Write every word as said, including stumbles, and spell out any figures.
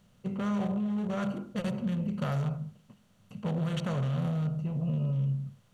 ir para algum lugar aqui perto mesmo de casa, tipo algum restaurante, algum